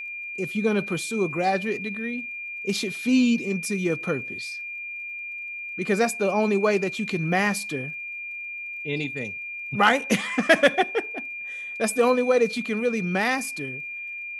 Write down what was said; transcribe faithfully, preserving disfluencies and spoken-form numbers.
if you're going to pursue a graduate degree, it should feed into your purpose, because that's the only way that you can master anything, right? That's the only way that you can really master